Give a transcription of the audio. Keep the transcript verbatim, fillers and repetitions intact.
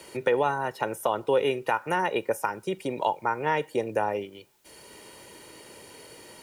ไปว่าฉันสอนตัวเองจากหน้าเอกสารที่พิมพ์ออกมาง่ายเพียงใด